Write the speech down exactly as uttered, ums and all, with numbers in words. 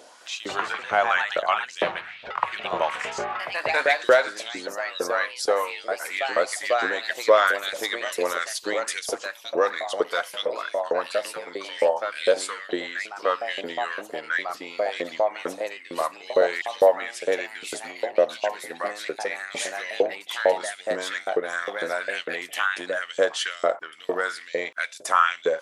Achievers and highlight the unexamined human moments. Gratitude, right? So I see people make it fly, and I think about when I screen tested running, what that felt like. Going to some ball, S O B's, Club in New York in nineteen eighty-one. My boy, called me and said, hey, do this movie about the drinking about the team. All this men put out, and I didn't have an agent, didn't have a headshot, there was no resume at the time that